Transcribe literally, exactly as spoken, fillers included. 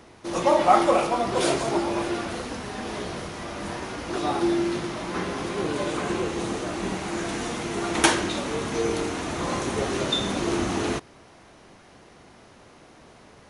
Vamos, vamos, vamos, vamos, vamos.